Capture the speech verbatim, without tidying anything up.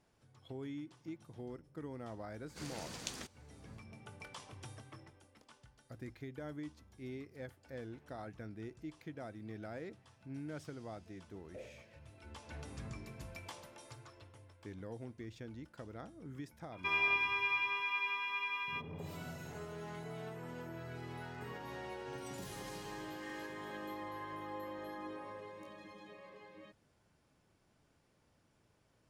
ਹੋਈ ਇੱਕ ਹੋਰ ਕਰੋਨਾ ਵਾਇਰਸ ਮੌਤ। ਅਤੇ ਖੇਡਾਂ ਵਿੱਚ ਏ ਐਫ ਐਲ ਕਾਰਲਟਨ ਦੇ ਇੱਕ ਖਿਡਾਰੀ ਨੇ ਲਾਏ ਨਸਲਵਾਦ ਦੇ ਦੋਸ਼। ਤੇ ਲਓ ਹੁਣ ਪੇਸ਼ਨ ਜੀ ਖਬਰਾਂ ਵਿਸਥਾਰ ਨਾਲ।